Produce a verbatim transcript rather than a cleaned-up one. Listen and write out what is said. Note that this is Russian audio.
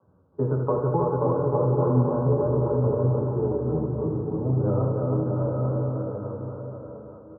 Этот подход позволяет